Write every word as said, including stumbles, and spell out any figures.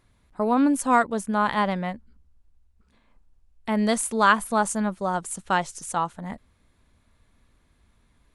Her woman's heart was not adamant, and this last lesson of love sufficed to soften it.